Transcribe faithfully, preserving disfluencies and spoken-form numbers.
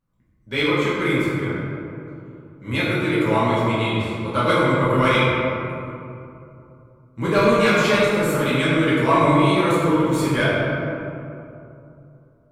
Да и вообще, в принципе, методы рекламы изменились. Вот об этом мы поговорим. Мы давно не общались про современную рекламу и раскрутку себя.